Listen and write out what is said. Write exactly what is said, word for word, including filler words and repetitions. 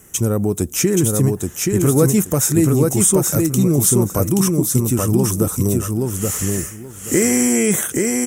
работать челюстями, работать челюстями, и, проглотив последний проглотив кусок, последний откинулся кусок, на подушку и тяжело вздохнул. Тяжело вздохнул. Эх, эх.